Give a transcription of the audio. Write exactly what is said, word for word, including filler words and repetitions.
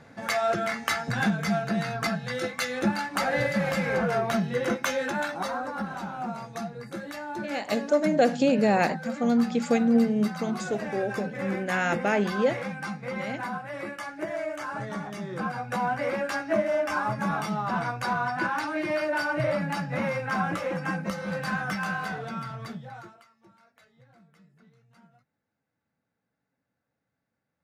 É, eu tô vendo aqui, Gá, tá falando que foi num pronto-socorro na Bahia, né?